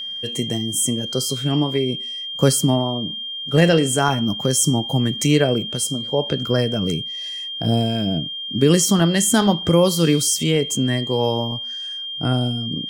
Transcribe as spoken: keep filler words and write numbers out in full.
Dirty Dancinga, to su filmovi koje smo gledali zajedno, koje smo komentirali, pa smo ih opet gledali. E, bili su nam ne samo prozori u svijet, nego e,